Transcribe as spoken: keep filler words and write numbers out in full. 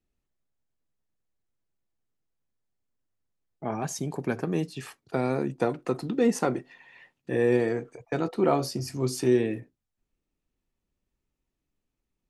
Ah, sim, completamente. F tá e tá tá tudo bem, sabe. É até natural, assim, se você